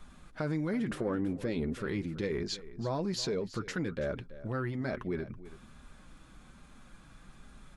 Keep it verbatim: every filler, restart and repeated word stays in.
Having waited for him in vain for eighty days, Raleigh sailed for Trinidad, where he met with him.